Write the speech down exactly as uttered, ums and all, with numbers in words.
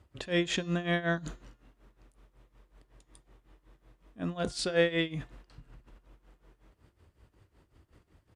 rotation there. And let's say